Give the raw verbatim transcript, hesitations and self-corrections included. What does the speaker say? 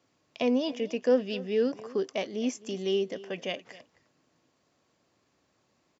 any judicial review could at least delay the project